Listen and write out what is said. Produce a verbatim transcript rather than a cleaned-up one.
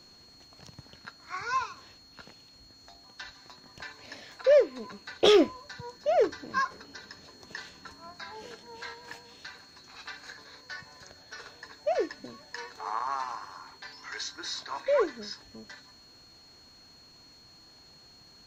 Ah, Christmas stockings.